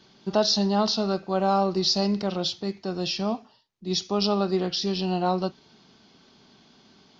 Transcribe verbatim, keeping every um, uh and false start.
L'esmentat senyal s'adequarà al disseny que respecte d'això dispose la Direcció General de Trànsit.